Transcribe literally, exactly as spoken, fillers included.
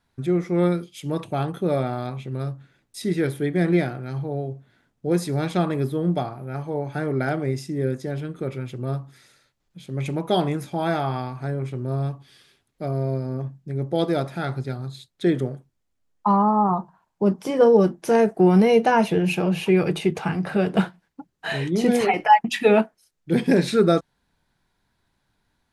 你就说什么团课啊，什么器械随便练，然后我喜欢上那个宗吧，然后还有莱美系列的健身课程，什么什么什么杠铃操呀，还有什么呃那个 Body Attack 讲这种。哦，我记得我在国内大学的时候是有去团课的，对，因去踩为单车。对是的，